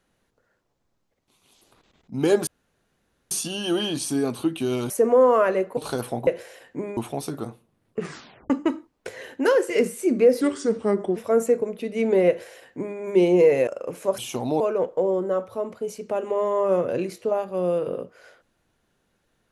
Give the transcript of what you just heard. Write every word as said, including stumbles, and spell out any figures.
Même si, oui, c'est un truc euh, Forcément à l'école. très franco-français, quoi. Non, c'est- si, bien sûr, c'est franco-français, comme tu dis, mais, mais euh, forcément, Sûrement. on, on apprend principalement euh, l'histoire. euh,